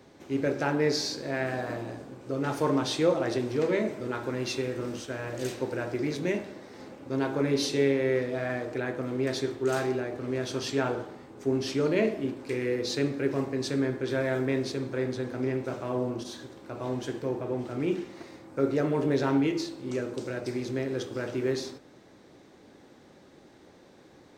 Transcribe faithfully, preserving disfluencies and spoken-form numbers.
I per tant és eh, donar formació a la gent jove, donar a conèixer doncs, el cooperativisme, donar a conèixer eh, que l'economia circular i l'economia social funciona i que sempre quan pensem empresarialment sempre ens encaminem cap a, uns, cap a un sector o cap a un camí, però que hi ha molts més àmbits i el cooperativisme, les cooperatives